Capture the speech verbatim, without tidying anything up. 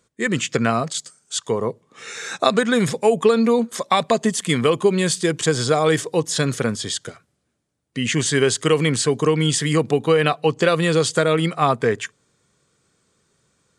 Je mi čtrnáct, skoro, a bydlím v Oaklandu, v apatickém velkoměstě přes záliv od San Francisca. Píšu si ve skrovném soukromí svýho pokoje na otravně zastaralým átéčku.